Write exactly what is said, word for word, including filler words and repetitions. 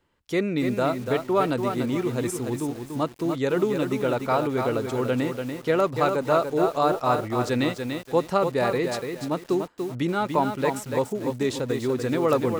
ಕೆನ್ ನಿಂದ ಬೆಟ್ವಾ ನದಿಗೆ ನೀರು ಹರಿಸುವುದು ಮತ್ತು ಎರಡೂ ನದಿಗಳ ಕಾಲುವೆಗಳ ಜೋಡಣೆ, ಕೆಳಭಾಗದ ಒ ಆರ್ ಆರ್ ಯೋಜನೆ, ಕೊಥಾ ಬ್ಯಾರೇಜ್ ಮತ್ತು ಬಿನಾ ಕಾಂಪ್ಲೆಕ್ಸ್ ಬಹು ಉದ್ದೇಶದ ಯೋಜನೆ ಒಳಗೊಂಡಿದೆ.